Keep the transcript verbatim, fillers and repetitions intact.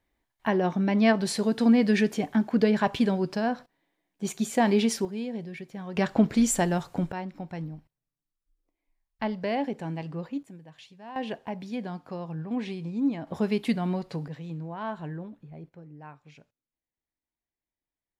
À leur manière de se retourner, de jeter un coup d'œil rapide en hauteur, d'esquisser un léger sourire et de jeter un regard complice à leurs compagnes-compagnons. Albert est un algorithme d'archivage habillé d'un corps longiligne, revêtu d'un manteau gris noir, long et à épaules larges.